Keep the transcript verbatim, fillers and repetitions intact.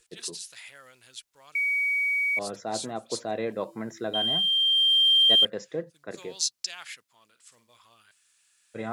देखो, और साथ में आपको सारे डॉक्यूमेंट्स लगाने हैं टेस्टेड करके।